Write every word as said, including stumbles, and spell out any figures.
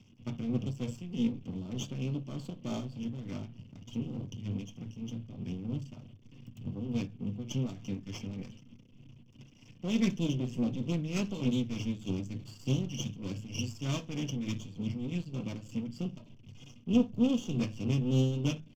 está pelo processo civil. Então, lá está indo passo a passo, devagar. Aqui não, aqui realmente para quem já está bem avançado. Então, vamos ver, vamos continuar aqui no questionamento. Então, em virtude desse adimplemento, a Olímpia ajuizou execução de titular extrajudicial perante o meritíssimo juízo da Vara Civil de São Paulo. No curso dessa demanda,